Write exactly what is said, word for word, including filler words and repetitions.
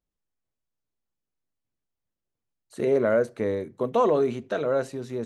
Sí, la verdad es que con todo lo digital, la verdad sí o sí